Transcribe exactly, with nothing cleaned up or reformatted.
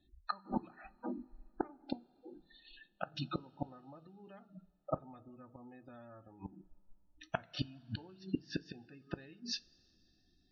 calculare. Aqui colocou a armadura, a armadura vai me dar aqui dois e sessenta e três.